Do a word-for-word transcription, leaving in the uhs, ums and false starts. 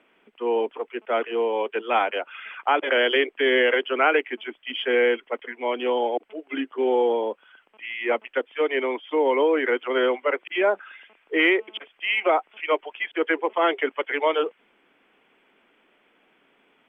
proprietario dell'area. ALER è l'ente regionale che gestisce il patrimonio pubblico di abitazioni e non solo in Regione Lombardia, e gestiva fino a pochissimo tempo fa anche il patrimonio